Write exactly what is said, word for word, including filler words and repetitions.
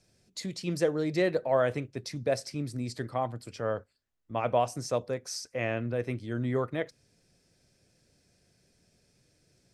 two teams that really did are, I think, the two best teams in the Eastern Conference, which are my Boston Celtics and I think your New York Knicks.